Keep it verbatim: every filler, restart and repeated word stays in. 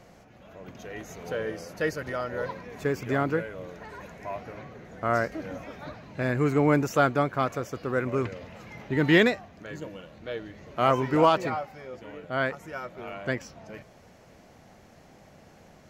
Probably Chase. Or Chase. Chase or DeAndre. Chase or DeAndre? DeAndre or Paco. All right. Yeah. And who's going to win the slam dunk contest at the red and blue? You going to be in it? Maybe. He's going to win it. Maybe. All right, we'll be watching. All right. I see how it feels. Thanks.